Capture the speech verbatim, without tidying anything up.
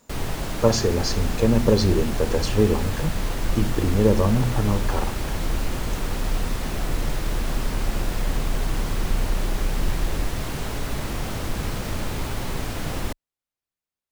Va ser la cinquena presidenta de Sri Lanka i primera dona en el càrrec.